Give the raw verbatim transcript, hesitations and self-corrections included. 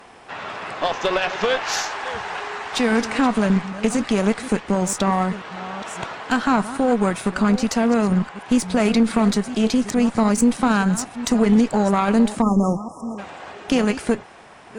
Off the left foot. Gerard Cavlin is a Gaelic football star. A half-forward for County Tyrone, he's played in front of eighty-three thousand fans to win the All-Ireland final. Gaelic football